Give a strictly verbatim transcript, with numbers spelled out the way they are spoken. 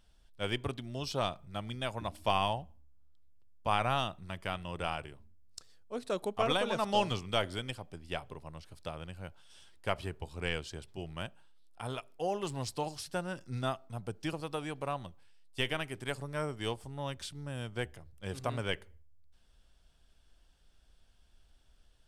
Δηλαδή προτιμούσα να μην έχω να φάω παρά να κάνω ωράριο. Όχι, το ακούω πάρα πολύ. Απλά ήμουν μόνος μου, εντάξει, δεν είχα παιδιά προφανώς και αυτά, δεν είχα κάποια υποχρέωση, ας πούμε. Αλλά όλος μου ο στόχος ήταν να, να πετύχω αυτά τα δύο πράγματα. Και έκανα και τρία χρόνια ραδιόφωνο έξι με δέκα, επτά mm-hmm. με δέκα.